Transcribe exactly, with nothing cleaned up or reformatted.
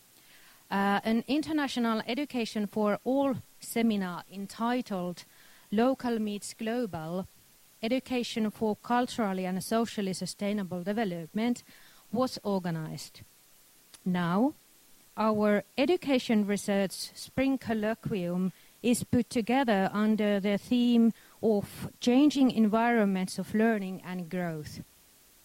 Uh, an international Education for All seminar entitled Local Meets Global, Education for Culturally and Socially Sustainable Development was organized. Now, our Education Research Spring Colloquium is put together under the theme of Changing Environments of Learning and Growth.